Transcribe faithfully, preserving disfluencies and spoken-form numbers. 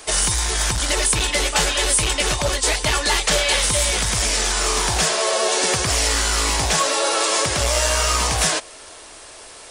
You never seen anybody ever seen nigga hold the track down like this.